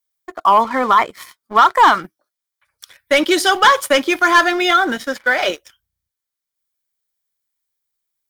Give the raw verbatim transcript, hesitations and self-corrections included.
all her life. Welcome. Thank you so much. Thank you for having me on. This is great.